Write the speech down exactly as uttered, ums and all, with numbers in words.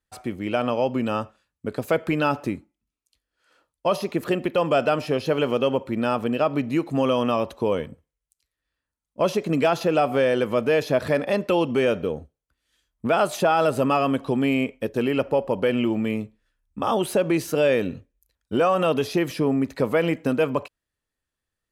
כספי ואילנה רובינה בקפה פינאטי. אושיק הבחין פתאום באדם שיושב לבדו בפינה ונראה בדיוק כמו ליאונרד כהן. אושיק ניגש אליו לוודא שאכן אין טעות בידו. ואז שאל הזמר המקומי את אליל הפופ הבינלאומי, מה הוא עושה בישראל? ליאונרד השיב שהוא מתכוון להתנדב בק...